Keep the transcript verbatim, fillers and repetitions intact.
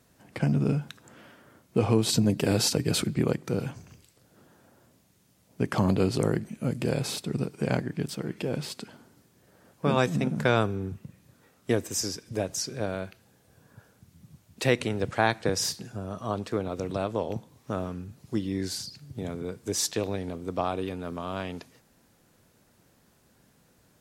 kind of the the host and the guest, I guess, would be like the the condos are a, a guest, or the, the aggregates are a guest. Well, I think um, you know this is that's uh, taking the practice uh, onto another level. Um, we use you know the, the stilling of the body and the mind